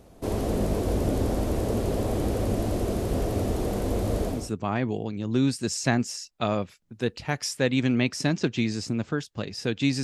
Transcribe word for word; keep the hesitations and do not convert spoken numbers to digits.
The Bible, and you lose the sense of the text that even makes sense of Jesus in the first place. So Jesus